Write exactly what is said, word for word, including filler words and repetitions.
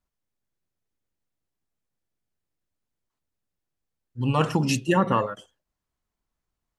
Bunlar çok ciddi hatalar.